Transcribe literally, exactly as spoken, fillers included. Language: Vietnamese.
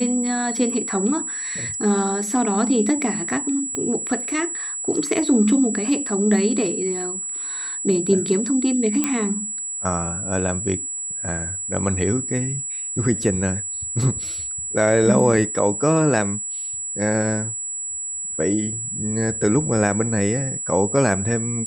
trên ờ, trên hệ thống á. Ờ, sau đó thì tất cả các bộ phận khác cũng sẽ dùng chung một cái hệ thống đấy để ờ, để tìm kiếm thông tin về khách hàng. à, à, làm việc à rồi mình hiểu cái, cái quy trình rồi. Rồi Ừ. lâu rồi cậu có làm à, vậy à, từ lúc mà làm bên này á, cậu có làm thêm